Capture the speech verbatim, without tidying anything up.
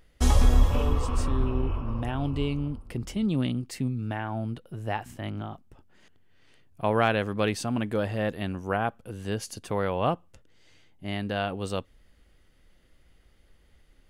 Opposed to mounding, continuing to mound that thing up. All right, everybody, so I'm going to go ahead and wrap this tutorial up. And uh, it was a